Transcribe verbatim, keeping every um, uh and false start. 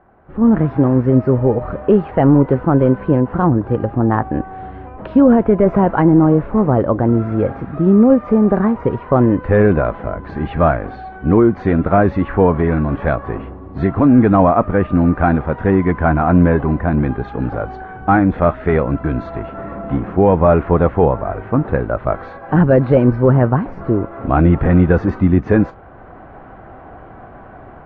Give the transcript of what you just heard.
Telefonrechnungen sind so hoch. Ich vermute von den vielen Frauentelefonaten. Q hatte deshalb eine neue Vorwahl organisiert. Die null zehn dreißig von... Teldafax, ich weiß. null zehn dreißig vorwählen und fertig. Sekundengenaue Abrechnung, keine Verträge, keine Anmeldung, kein Mindestumsatz. Einfach, fair und günstig. Die Vorwahl vor der Vorwahl von Teldafax. Aber James, woher weißt du? Moneypenny, das ist die Lizenz...